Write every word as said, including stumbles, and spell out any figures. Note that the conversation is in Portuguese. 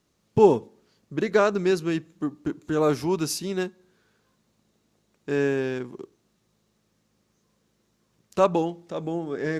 Pô, obrigado mesmo aí por- por- pela ajuda, assim, né? É, tá bom, tá bom. É,